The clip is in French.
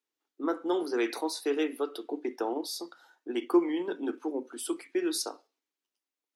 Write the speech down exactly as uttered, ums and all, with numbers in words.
Maintenant vous avez transféré votre compétence, les communes ne pourront plus s'occuper de ça.